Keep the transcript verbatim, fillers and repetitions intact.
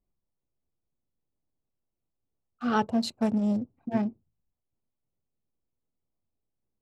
ああ、確かに。はい。